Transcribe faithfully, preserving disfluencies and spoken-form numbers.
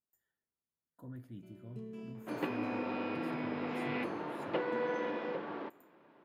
Come critico non fu solo